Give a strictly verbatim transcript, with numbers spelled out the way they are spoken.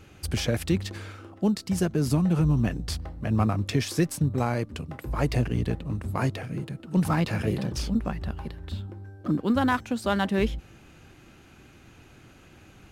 beschäftigt. Und dieser besondere Moment, wenn man am Tisch sitzen bleibt und weiterredet und weiterredet und weiterredet. Und weiterredet. Und unser Nachtisch soll natürlich